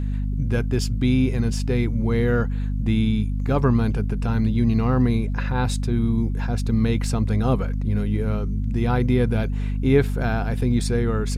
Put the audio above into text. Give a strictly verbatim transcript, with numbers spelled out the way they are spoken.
that this be in a state where the government at the time, the Union Army, has to has to make something of it. You know, you, uh, the idea that if, uh, I think you say, or